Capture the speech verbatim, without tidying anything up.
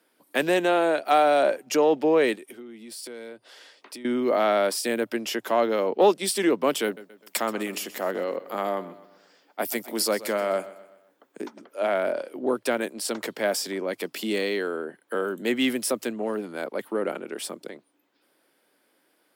And then uh, uh, Joel Boyd, who used to do uh, stand-up in Chicago. Well, used to do a bunch of comedy in Chicago. Um, I think was like uh, uh, worked on it in some capacity, like a P A or or maybe even something more than that, like wrote on it or something.